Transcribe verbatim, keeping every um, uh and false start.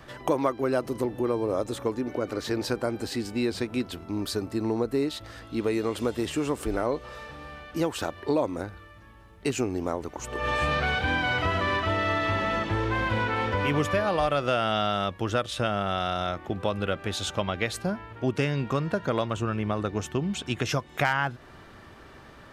quan va quallar tot el col·laborat. Escolti'm, quatre-cents setanta-sis dies seguits sentint lo mateix i veient els mateixos, al final, ja ho sap, l'home és un animal de costums. I vostè, a l'hora de posar-se a compondre peces com aquesta, ho té en compte, que l'home és un animal de costums i que això cada